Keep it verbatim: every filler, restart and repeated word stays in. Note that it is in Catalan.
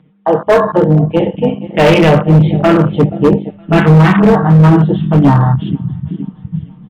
El port de Dunkerque, que era el principal objectiu, va romandre en mans espanyoles.